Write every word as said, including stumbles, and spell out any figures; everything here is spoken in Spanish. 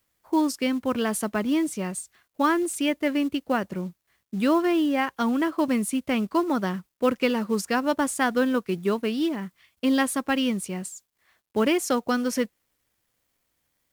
juzguen por las apariencias. Juan siete veinticuatro. Yo veía a una jovencita incómoda porque la juzgaba basado en lo que yo veía, en las apariencias. Por eso, cuando se